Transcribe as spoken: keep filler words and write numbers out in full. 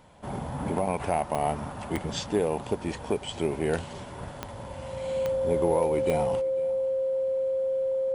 the vinyl top on, so we can still put these clips through here. They go all the way down.